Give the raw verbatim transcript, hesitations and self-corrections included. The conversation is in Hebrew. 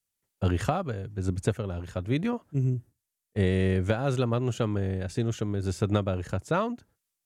עריכה, באיזה בית ספר לעריכת וידאו, ואז למדנו שם, עשינו שם איזה סדנה בעריכת סאונד,